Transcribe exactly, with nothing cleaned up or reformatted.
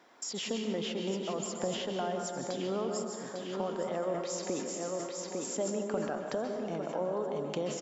Precision machining of specialized materials for the aerospace, semiconductor, and oil and gas